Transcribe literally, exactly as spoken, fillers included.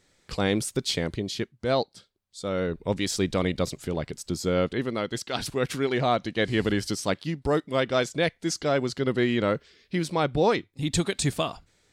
claims the championship belt. So obviously Donnie doesn't feel like it's deserved, even though this guy's worked really hard to get here, but he's just like, you broke my guy's neck. This guy was going to be, you know, he was my boy. He took it too far.